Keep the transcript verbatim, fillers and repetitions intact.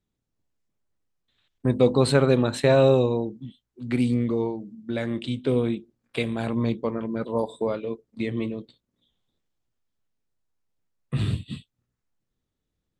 Me tocó ser demasiado gringo, blanquito y quemarme y ponerme rojo a los diez minutos.